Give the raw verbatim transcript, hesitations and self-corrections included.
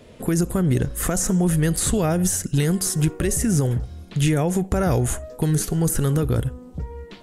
Coisa com a mira. Faça movimentos suaves, lentos, de precisão, de alvo para alvo, como estou mostrando agora.